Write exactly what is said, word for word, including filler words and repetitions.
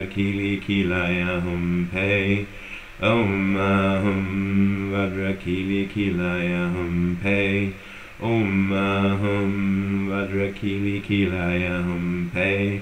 Kili Kilaya Hum Pe Om Ahum Vajra Kili Kilaya Hum Pe Om Ahum Vajra Kili Kilaya Hum Pe